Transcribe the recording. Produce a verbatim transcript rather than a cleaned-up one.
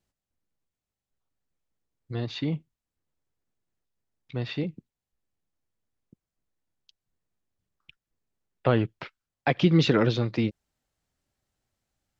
ماشي. ماشي. طيب، اكيد مش الارجنتين.